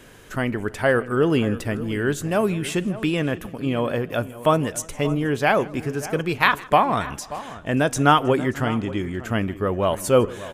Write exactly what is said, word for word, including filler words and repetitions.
trying to retire early in ten years. No, you shouldn't be in a you know a, a fund that's ten years out, because it's going to be half bonds, and that's not what you're trying to do. You're trying to grow wealth. So